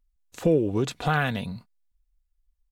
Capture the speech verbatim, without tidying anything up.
Forward planning.